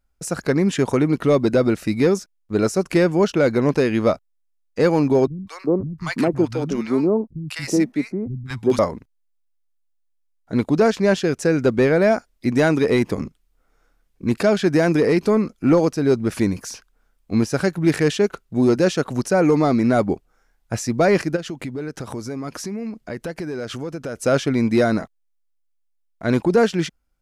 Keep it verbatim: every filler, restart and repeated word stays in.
שחקנים שיכולים לקלוע בדאבל פיגרס ולעשות כאב ראש להגנות היריבה. אירון גורדון, מייקל פורטר ג'וניור, קיי סי פי וברוס בראון. הנקודה השנייה שארצה לדבר עליה היא דיאנדרה אייטון. ניכר שדיאנדרה אייטון לא רוצה להיות בפיניקס. הוא משחק בלי חשק והוא יודע שהקבוצה לא מאמינה בו. הסיבה היחידה שהוא קיבל את החוזה מקסימום הייתה כדי להשוות את ההצעה של אינדיאנה. הנקודה השלישית